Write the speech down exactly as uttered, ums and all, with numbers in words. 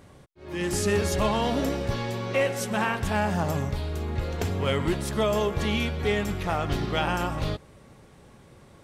This is home, it's my town, where roots grow deep in common ground.